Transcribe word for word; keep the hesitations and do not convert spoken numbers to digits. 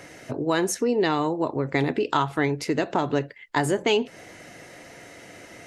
Once we know what we're going to be offering to the public as a thank you,